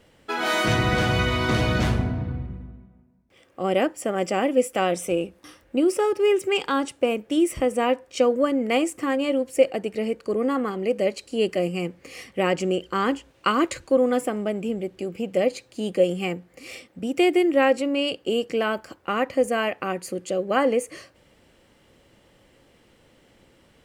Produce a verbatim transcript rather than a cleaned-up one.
और अब समाचार विस्तार से। न्यू साउथ वेल्स में आज पैंतीस हजार चौवन नए स्थानीय रूप से अधिग्रहित कोरोना मामले दर्ज किए गए हैं। राज्य में आज आठ कोरोना संबंधी मृत्यु भी दर्ज की गई हैं। बीते दिन राज्य में एक लाख आठ हजार आठ सौ चौवालीस